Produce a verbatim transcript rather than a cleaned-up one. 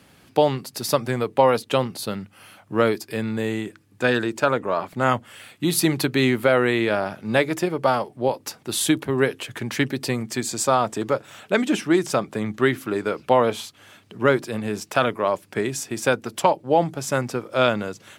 respond to something that Boris Johnson wrote in the Daily Telegraph. Now, you seem to be very uh, negative about what the super rich are contributing to society, but let me just read something briefly that Boris wrote in his Telegraph piece. He said the top one percent of earners